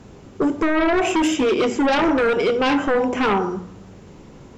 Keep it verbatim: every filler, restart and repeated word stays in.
Ootoro Sushi is well known in my hometown